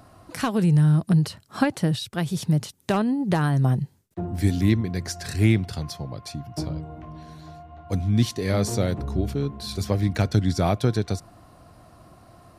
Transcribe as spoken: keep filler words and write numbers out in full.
Carolina und heute spreche ich mit Don Dahlmann. Wir leben in extrem transformativen Zeiten. Und nicht erst seit Covid. Das war wie ein Katalysator, der das